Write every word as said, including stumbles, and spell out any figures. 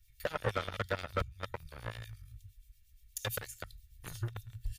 è larga, è fresca.